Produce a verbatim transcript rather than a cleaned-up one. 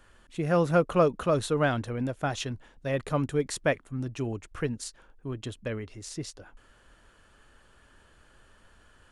She held her cloak close around her in the fashion they had come to expect from the George Prince, who had just buried his sister.